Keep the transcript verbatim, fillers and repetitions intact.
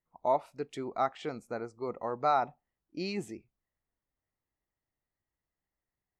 of the two actions, that is good or bad, easy.